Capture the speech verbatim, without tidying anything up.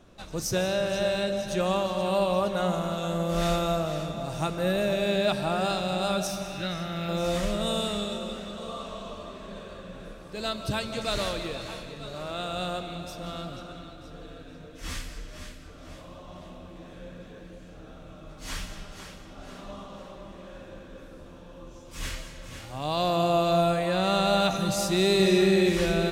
حسین جانم همه هستم، دلم تنگ برای دلم تنگ. آیا حسین